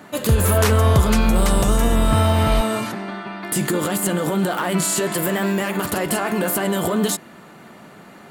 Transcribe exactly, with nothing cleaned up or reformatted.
Verloren. Oh. Tico reicht seine Runde ein Shit, wenn er merkt nach drei Tagen, dass seine Runde